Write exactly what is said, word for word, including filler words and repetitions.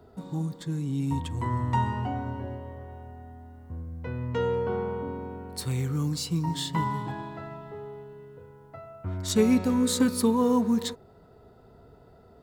我这一种脆弱心事，谁都是做不成。